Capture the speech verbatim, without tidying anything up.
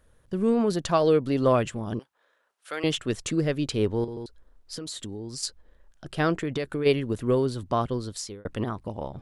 The room was a tolerably large one, furnished with two heavy tables, some stools, a counter decorated with rows of bottles of syrup and alcohol.